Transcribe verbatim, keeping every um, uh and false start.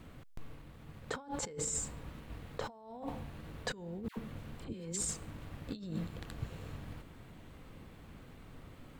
tortoise, to, to, is, e.